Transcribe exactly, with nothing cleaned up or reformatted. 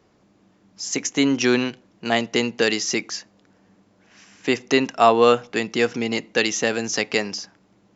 sixteen June nineteen thirty six, fifteenth hour twentieth minute thirty seven seconds.